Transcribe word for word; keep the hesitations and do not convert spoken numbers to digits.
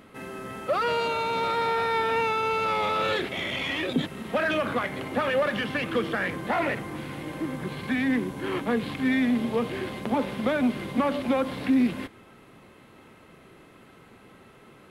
What did it look like? Tell me, what did you see, Kusang? Tell me. I see, I see what, what men must not see.